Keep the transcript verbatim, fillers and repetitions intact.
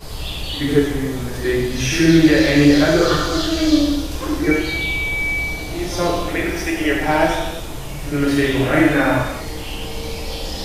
Because you shouldn't get any other. You don't make a mistake in your past, the mistake right now.